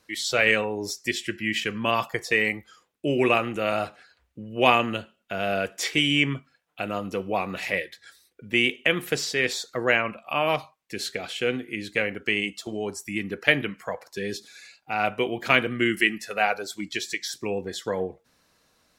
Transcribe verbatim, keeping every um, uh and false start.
sales, distribution, marketing, all under one uh, team and under one head. The emphasis around our discussion is going to be towards the independent properties, uh, but we'll kind of move into that as we just explore this role.